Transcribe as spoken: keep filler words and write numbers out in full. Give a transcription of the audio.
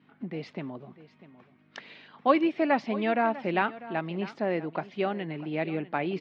de este modo. Hoy dice la señora Celaá, la ministra de Educación, en el diario El País,